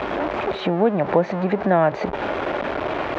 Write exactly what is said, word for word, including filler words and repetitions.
Сегодня после девятнадцати.